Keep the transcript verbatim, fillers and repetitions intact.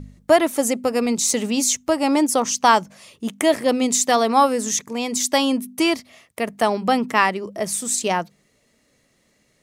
Para fazer pagamentos de serviços, pagamentos ao Estado e carregamentos de telemóveis, os clientes têm de ter cartão bancário associado.